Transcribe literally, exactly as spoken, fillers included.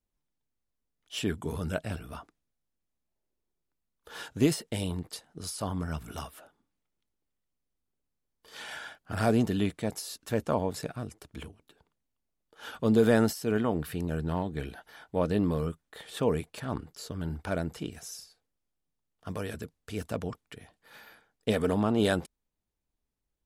tjugohundraelva. This ain't the summer of love. Han hade inte lyckats tvätta av sig allt blod. Under vänster långfingernagel var det en mörk, sorglig kant som en parentes. Han började peta bort det, även om han egentligen